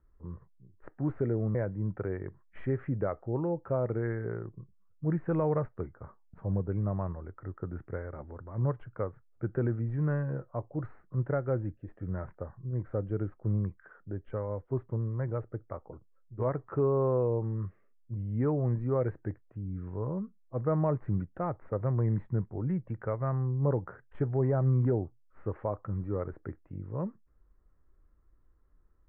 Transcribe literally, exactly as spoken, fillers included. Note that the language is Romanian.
spusele uneia dintre șefii de acolo care murise Laura Stoica sau Mădălina Manole, cred că despre aia era vorba. În orice caz, pe televiziune a curs întreaga zi chestiunea asta, nu exagerez cu nimic, deci a fost un mega spectacol. Doar că eu în ziua respectivă aveam alți invitați, aveam o emisiune politică, aveam, mă rog, ce voiam eu să fac în ziua respectivă.